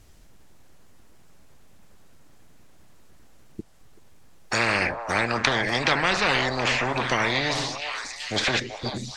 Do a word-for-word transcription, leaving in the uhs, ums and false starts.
É, aí não tem, ainda mais aí no sul do país, vocês